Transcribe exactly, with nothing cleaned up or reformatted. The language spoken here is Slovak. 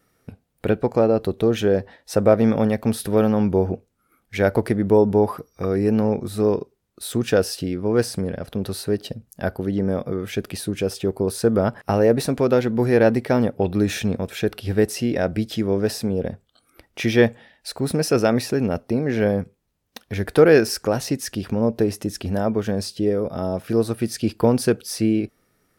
Predpokladá to to, že sa bavíme o nejakom stvorenom Bohu. Že ako keby bol Boh jednou zo súčastí vo vesmíre a v tomto svete. Ako vidíme všetky súčasti okolo seba. Ale ja by som povedal, že Boh je radikálne odlišný od všetkých vecí a bytí vo vesmíre. Čiže skúsme sa zamyslieť nad tým, že, že ktoré z klasických monoteistických náboženstiev a filozofických koncepcií